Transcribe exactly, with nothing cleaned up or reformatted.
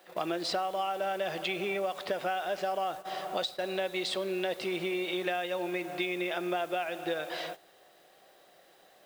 ومن سار على نهجه واقتفى أثره واستنى بسنته إلى يوم الدين. أما بعد،